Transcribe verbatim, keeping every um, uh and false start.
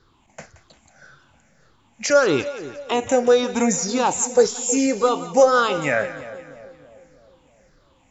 Джори, это мои друзья, спасибо, Баня!